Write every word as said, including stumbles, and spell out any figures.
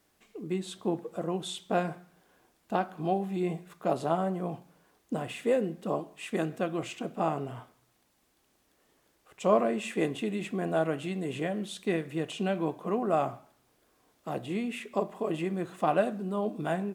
Biskup Ruspe tak mówi w kazaniu na święto świętego Szczepana. Wczoraj święciliśmy narodziny ziemskie wiecznego Króla, a dziś obchodzimy chwalebną mękę